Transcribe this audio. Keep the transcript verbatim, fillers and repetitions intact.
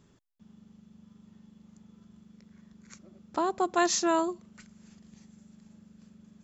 папа пошел